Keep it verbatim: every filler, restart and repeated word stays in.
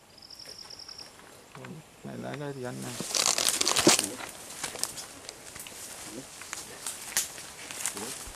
Này lấy đây thì ăn này.